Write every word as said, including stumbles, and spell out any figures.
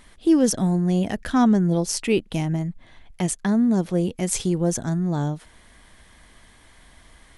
He was only a common little street gamin, as unlovely as he was unloved.